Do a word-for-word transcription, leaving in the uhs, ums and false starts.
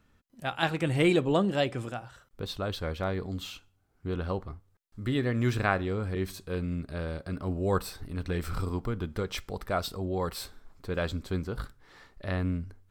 Ja, eigenlijk een hele belangrijke vraag. Beste luisteraar, zou je ons willen helpen? B N R Nieuwsradio heeft een, uh, een award in het leven geroepen. De Dutch Podcast Award twintig twintig. En